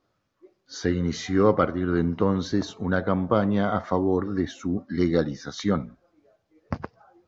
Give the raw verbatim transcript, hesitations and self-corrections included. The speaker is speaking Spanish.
Se inició a partir de entonces una campaña a favor de su legalización.